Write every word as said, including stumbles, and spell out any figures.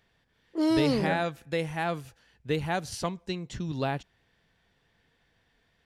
Mm. They have they have they have something to latch.